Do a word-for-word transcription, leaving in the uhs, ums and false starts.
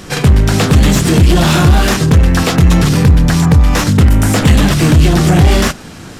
Your heart, and I feel your breath.